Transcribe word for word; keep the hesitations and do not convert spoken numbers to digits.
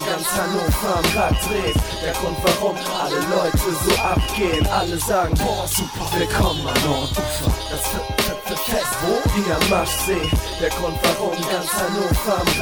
Ganz Hannover am Rad dreht. Der Grund warum alle Leute so abgehen. Alle sagen, boah super, willkommen am Nordufer. Das Fest, wo? Hier am Maschsee. Der Grund warum ganz Hannover am